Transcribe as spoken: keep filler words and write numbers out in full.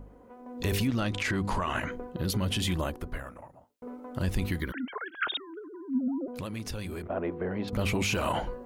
If you like true crime as much as you like the paranormal, I think you're going to enjoy this. Let me tell you about a very special show